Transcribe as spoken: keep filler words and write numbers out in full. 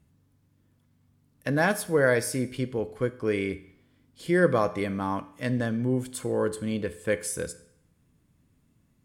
And that's where I see people quickly hear about the amount and then move towards, we need to fix this.